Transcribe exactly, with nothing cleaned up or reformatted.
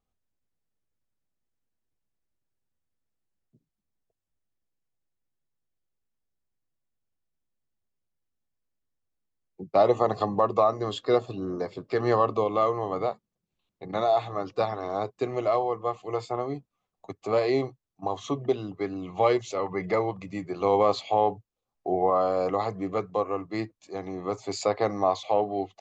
انت عارف انا كان برضه عندي مشكله في ال... في الكيمياء برضه والله اول ما بدات، ان انا اهملتها. يعني انا الترم الاول بقى في اولى ثانوي كنت بقى ايه مبسوط بال بالفايبس او بالجو الجديد اللي هو بقى اصحاب، والواحد بيبات بره البيت، يعني بيبات في السكن مع اصحابه.